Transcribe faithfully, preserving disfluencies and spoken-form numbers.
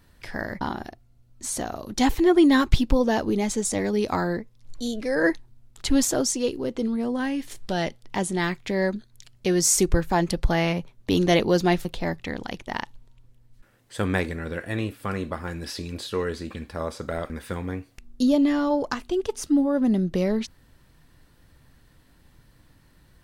her. Uh, so definitely not people that we necessarily are eager to associate with in real life, but as an actor, it was super fun to play, being that it was my character like that. So Megan, are there any funny behind the scenes stories that you can tell us about in the filming? You know, I think it's more of an embarrassment.